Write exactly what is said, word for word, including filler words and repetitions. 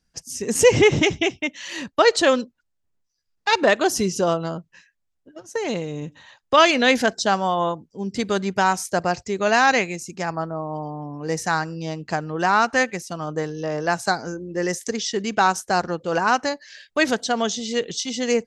Sì, sì. Poi c'è un... Vabbè, così sono. Sì. Poi noi facciamo un tipo di pasta particolare che si chiamano lasagne incannulate, che sono delle, lasa- delle strisce di pasta arrotolate. Poi facciamo cice-